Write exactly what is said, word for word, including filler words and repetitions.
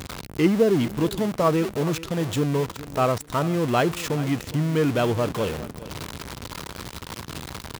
এইবারই প্রথম তাঁদের অনুষ্ঠানের জন্য তাঁরা স্থানীয় লাইভ সঙ্গীত হিম্মেল ব্যবহার করেন।